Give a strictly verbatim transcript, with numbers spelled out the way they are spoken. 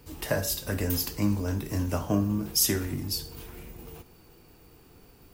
Test against England in the home series.